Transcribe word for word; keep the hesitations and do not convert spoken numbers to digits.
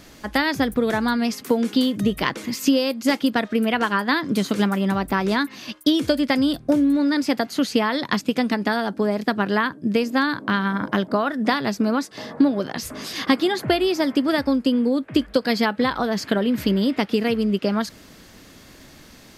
És el programa més punky d'I C A T. Si ets aquí per primera vegada, jo sóc la Mariona Batalla i tot i tenir un munt d'ansietat social, estic encantada de poder-te parlar des del uh, cor de les meves mogudes. Aquí no esperis el tipus de contingut tiktokejable o d'escroll infinit. Aquí reivindiquem els